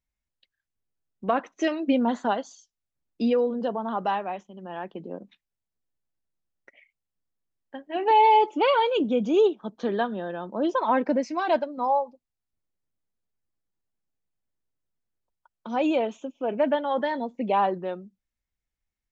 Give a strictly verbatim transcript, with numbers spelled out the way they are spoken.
Baktım bir mesaj. İyi olunca bana haber ver, seni merak ediyorum. Evet ve hani geceyi hatırlamıyorum. O yüzden arkadaşımı aradım, ne oldu? Hayır, sıfır, ve ben o odaya nasıl geldim?